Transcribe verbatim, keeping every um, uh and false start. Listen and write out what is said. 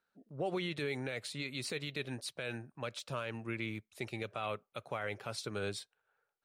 What were you doing next? You, you said you didn't spend much time really thinking about acquiring customers.